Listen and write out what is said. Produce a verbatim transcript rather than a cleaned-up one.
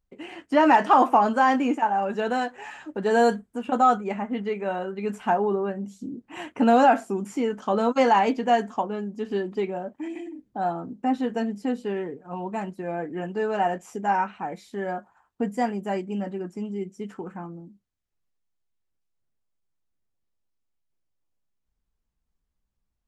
直接买套房子安定下来。我觉得，我觉得说到底还是这个这个财务的问题，可能有点俗气。讨论未来一直在讨论，就是这个，嗯、但是但是确实，呃，我感觉人对未来的期待还是会建立在一定的这个经济基础上的。